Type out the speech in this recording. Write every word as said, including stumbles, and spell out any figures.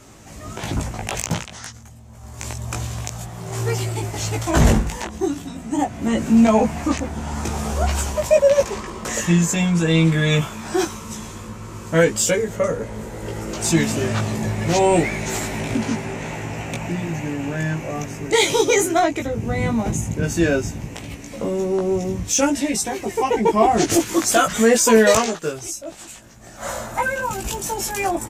That meant no. He seems angry. Alright, start your car. Seriously. Whoa! He's gonna ram us. He's not gonna ram us. Yes, he is. Oh. Shantae, start the fucking car! Stop messing around with this. I don't know, it feels so surreal.